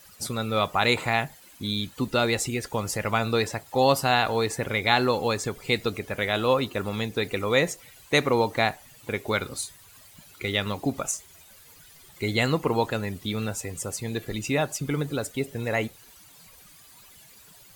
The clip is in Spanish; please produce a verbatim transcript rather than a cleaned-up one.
una nueva pareja y tú todavía sigues conservando esa cosa o ese regalo o ese objeto que te regaló y que al momento de que lo ves te provoca recuerdos que ya no ocupas, que ya no provocan en ti una sensación de felicidad, simplemente las quieres tener ahí.